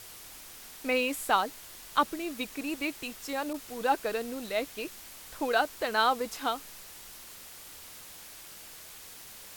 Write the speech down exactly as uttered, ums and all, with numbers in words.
ਮੈਂ ਇਸ ਸਾਲ ਆਪਣੀ ਵਿਕਰੀ ਦੇ ਟੀਚਿਆਂ ਨੂੰ ਪੂਰਾ ਕਰਨ ਨੂੰ ਲੈ ਕੇ ਥੋੜ੍ਹਾ ਤਣਾਅ ਵਿੱਚ ਹਾਂ।